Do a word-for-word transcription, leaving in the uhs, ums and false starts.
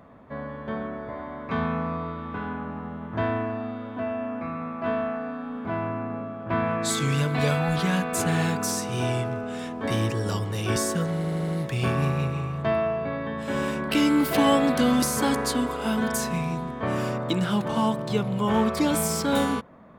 樹蔭有一隻蟬跌落你身邊，驚慌到失足向前，然後撲入我一雙